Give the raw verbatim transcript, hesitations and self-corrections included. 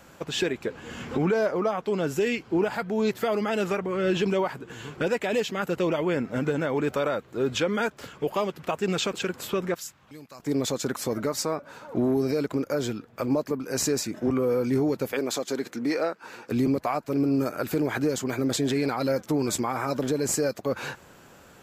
الشركه ولا ولا عطونا زي ولا حبوا يتفاعلوا معنا ضرب جمله واحده. هذاك علاش معناتها تو العوان هنا والاطارات تجمعت وقامت بتعطي نشاط شركه صفاد قفصه. اليوم تعطي نشاط شركه صفاد قفصه وذلك من اجل المطلب الاساسي اللي هو تفعيل نشاط شركه البيئه اللي متعطل من ألفين وأحد عشر ونحن ماشيين جايين على تونس مع هذا الجلسات